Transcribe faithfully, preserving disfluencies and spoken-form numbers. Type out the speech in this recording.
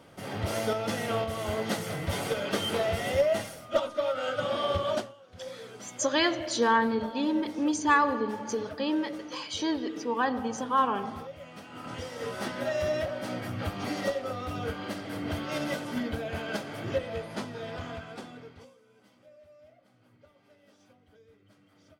Tettɣiḍ ttjaṛ n llim, mi s-ɛawden ttelqim, teḥced, tuɣal d isɣaṛen.